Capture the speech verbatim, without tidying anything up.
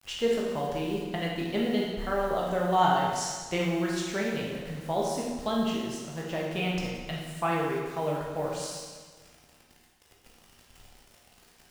difficulty, and at the imminent peril of their lives, they were restraining the convulsive plunges of a gigantic and fiery colored horse.